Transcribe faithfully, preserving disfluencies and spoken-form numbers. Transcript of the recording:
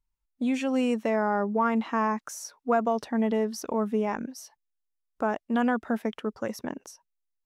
Usually there are wine hacks, web alternatives, or V Ms, but none are perfect replacements.